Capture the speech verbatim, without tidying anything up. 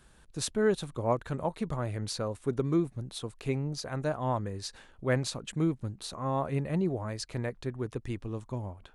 The Spirit of God can occupy himself with the movements of kings and their armies when such movements are in any wise connected with the people of God.